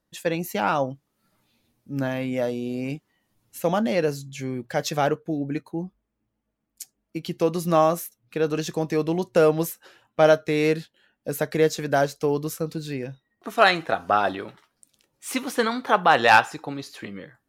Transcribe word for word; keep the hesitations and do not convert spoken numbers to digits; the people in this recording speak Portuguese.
diferencial, né? E aí são maneiras de cativar o público e que todos nós, criadores de conteúdo, lutamos para ter essa criatividade todo santo dia. Por falar em trabalho, se você não trabalhasse como streamer,